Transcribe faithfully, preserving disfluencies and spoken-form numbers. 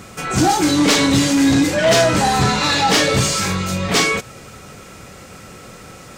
Tell me when you realize